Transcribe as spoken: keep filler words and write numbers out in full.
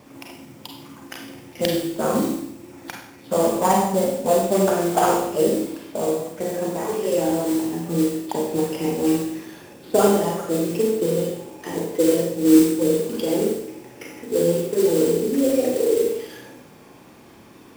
and from. So that's it, one point nine five eight. So I'm going to come back here and that's my camera. So I'm back where you can see it at the blue wave again. Wave the wave, yeah.